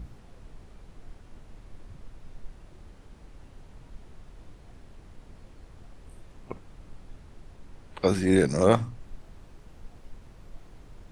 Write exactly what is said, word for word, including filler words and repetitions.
Brasilien, oder?